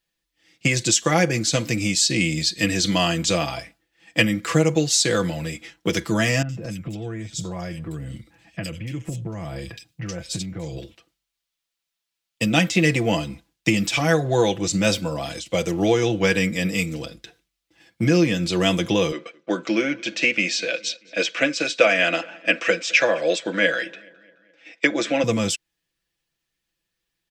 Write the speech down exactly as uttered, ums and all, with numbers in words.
He is describing something he sees in his mind's eye, an incredible ceremony with a grand and glorious bridegroom and a beautiful bride dressed in gold. In nineteen eighty-one, the entire world was mesmerized by the royal wedding in England. Millions around the globe were glued to T V sets as Princess Diana and Prince Charles were married. It was one of the most